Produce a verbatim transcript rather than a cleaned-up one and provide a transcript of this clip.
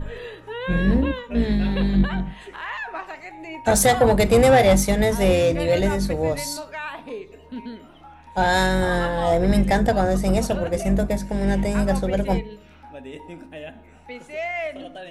Mm. Ah, más saquetito. O sea, como que tiene variaciones de niveles de su voz. Ah, a mí me encanta cuando hacen eso porque siento que es como una técnica súper compleja.